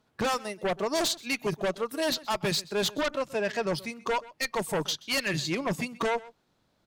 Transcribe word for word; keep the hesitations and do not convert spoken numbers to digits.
Cloudname cuatro dos, Liquid cuatro tres, Apex tres cuatro, C D G dos cinco, EcoFox y Energy uno cinco,